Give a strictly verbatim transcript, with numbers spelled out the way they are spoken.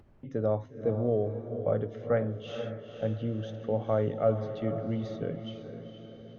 Heated after the war by the French and used for high altitude research.